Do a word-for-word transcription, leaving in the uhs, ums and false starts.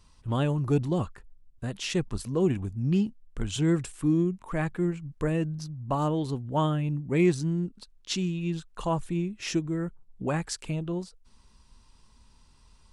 To my own good luck, that ship was loaded with meat, preserved food, crackers, breads, bottles of wine, raisins, cheese, coffee, sugar, wax candles,